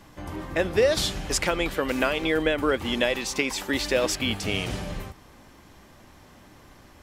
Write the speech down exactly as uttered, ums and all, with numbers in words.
And this is coming from a nine-year member of the United States Freestyle Ski Team.